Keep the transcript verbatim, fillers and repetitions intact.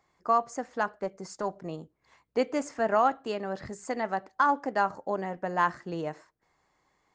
Kaapse vlakte te stop nie. Dit is verraad teenoor gesinne wat elke dag onder beleg leef.